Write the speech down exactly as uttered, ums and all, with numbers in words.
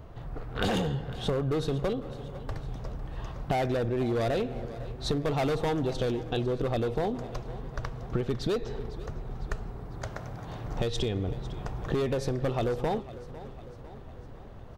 So do simple tag library U R I, simple hello form, just I'll, I'll go through hello form, prefix with H T M L, create a simple hello form,